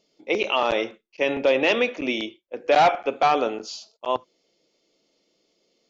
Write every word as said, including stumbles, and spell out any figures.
A I can dynamically adapt the balance of